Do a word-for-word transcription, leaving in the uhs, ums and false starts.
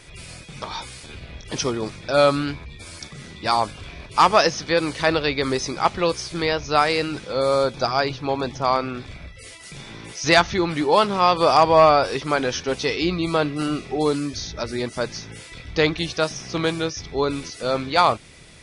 Ach, Entschuldigung. Ähm, ja, aber es werden keine regelmäßigen Uploads mehr sein, äh, da ich momentan sehr viel um die Ohren habe, aber ich meine, es stört ja eh niemanden und, also jedenfalls denke ich das zumindest und, ähm, ja.